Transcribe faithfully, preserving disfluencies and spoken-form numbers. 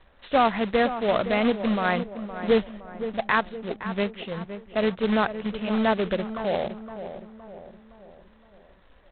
Starr had therefore abandoned the mine with the absolute conviction that it did not contain another bit of coal.